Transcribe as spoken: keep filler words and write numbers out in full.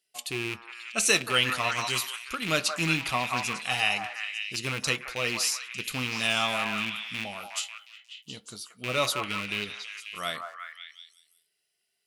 to, I said grain conference, there's pretty much any conference in ag is going to take place between now and March. You know, because what else are we going to do? Right.